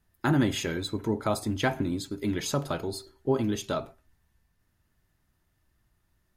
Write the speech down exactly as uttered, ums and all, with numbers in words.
Anime shows were broadcast in Japanese with English subtitles or English dub.